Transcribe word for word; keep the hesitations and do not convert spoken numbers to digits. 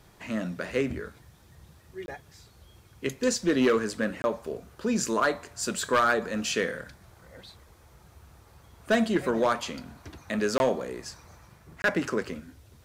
hand behavior. Relax. If this video has been helpful, please like, subscribe, and share. Prayers. Thank you for watching, and as always, happy clicking.